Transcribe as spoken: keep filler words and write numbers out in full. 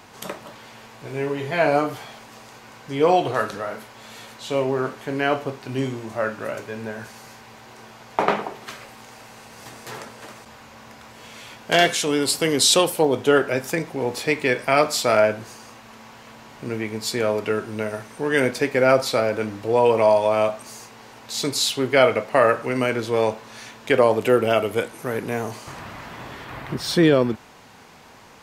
And there we have the old hard drive. So we can now put the new hard drive in there. Actually, this thing is so full of dirt, I think we'll take it outside. I don't know if you can see all the dirt in there. We're going to take it outside and blow it all out. Since we've got it apart, we might as well get all the dirt out of it right now. You can see all the